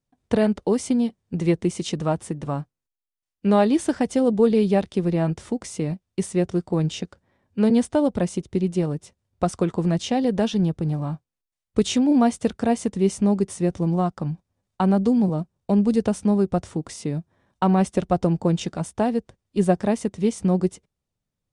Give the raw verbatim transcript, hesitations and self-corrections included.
Тренд осени две тысячи двадцать два. Но Алиса хотела более яркий вариант фуксия и светлый кончик, но не стала просить переделать, поскольку вначале даже не поняла, почему мастер красит весь ноготь светлым лаком. Она думала, он будет основой под фуксию, а мастер потом кончик оставит и закрасит весь ноготь.